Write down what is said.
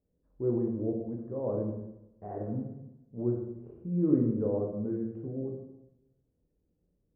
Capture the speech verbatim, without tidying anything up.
where we walk with God. And Adam was hearing God move toward